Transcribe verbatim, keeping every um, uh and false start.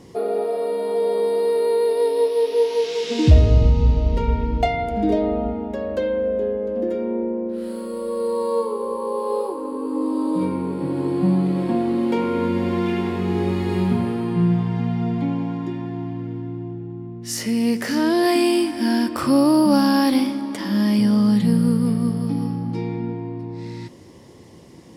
世界が壊れた夜